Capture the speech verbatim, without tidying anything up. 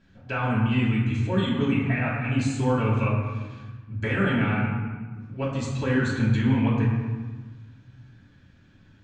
down immediately before you really have any sort of uh, bearing on what these players can do and what they